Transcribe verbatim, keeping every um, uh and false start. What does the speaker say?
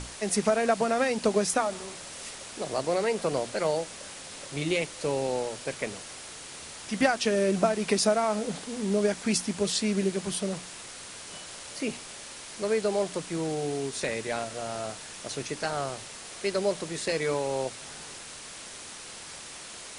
Si farai l'abbonamento quest'anno? No, l'abbonamento no, però biglietto perché no? Ti piace il Bari che sarà, nuovi acquisti possibili che possono? Sì, lo vedo molto più seria, la, la società, vedo molto più serio